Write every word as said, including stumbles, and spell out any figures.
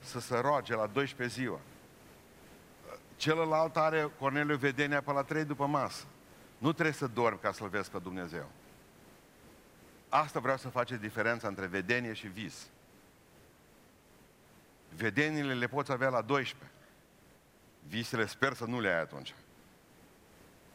să se roage la douăsprezece ziua. Celălalt are Corneliu vedenia pe la trei după masă. Nu trebuie să dormi ca să-L vezi pe Dumnezeu. Asta vreau să faceți diferența între vedenie și vis. Vedeniile le poți avea la douăsprezece. Visele sper să nu le ai atunci.